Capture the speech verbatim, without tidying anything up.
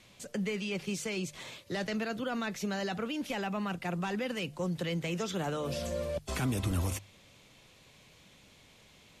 de dieciséis. La temperatura máxima de la provincia la va a marcar Valverde con treinta y dos grados. Cambia tu negocio.